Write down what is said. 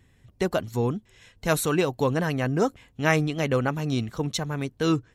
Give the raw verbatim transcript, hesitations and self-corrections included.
tiếp cận vốn. Theo số liệu của Ngân hàng Nhà nước, ngay những ngày đầu năm hai nghìn không trăm hai mươi tư,